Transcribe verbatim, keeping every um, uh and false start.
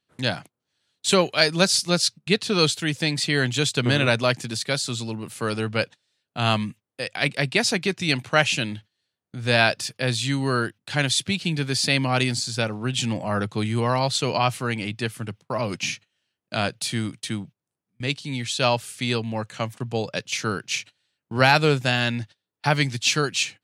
Yeah. So uh, let's let's get to those three things here in just a minute. Mm-hmm. I'd like to discuss those a little bit further, but um, I, I guess I get the impression that as you were kind of speaking to the same audience as that original article, you are also offering a different approach uh, to to making yourself feel more comfortable at church, rather than having the church